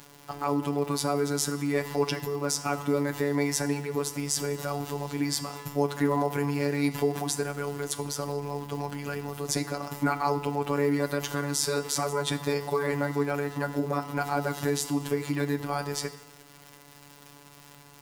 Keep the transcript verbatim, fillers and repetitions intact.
Automoto Saveza Srbije očekuju vas aktualne teme i zanimljivosti iz sveta automobilizma. Otkrivamo premijere i popuste na Beogradskog salonu automobila i motocikala. Na automotorevija tačka rs saznaćete koja je najbolja letnja guma na Adak Testu dve hiljade dvadeset.